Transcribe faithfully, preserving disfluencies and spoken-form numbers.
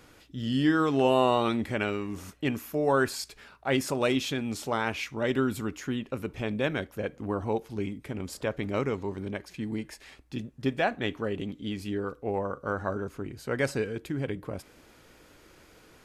year-long kind of enforced isolation slash writer's retreat of the pandemic that we're hopefully kind of stepping out of over the next few weeks, did did that make writing easier or, or harder for you? So I guess a, a two-headed question.